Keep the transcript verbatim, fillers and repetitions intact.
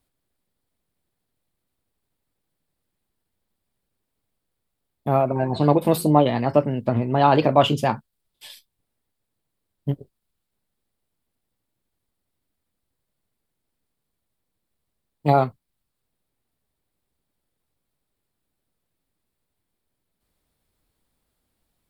اه ده عشان موجود في نص الميه، يعني اصلا انت الميه عليك اربعة وعشرين ساعه. مم. اه.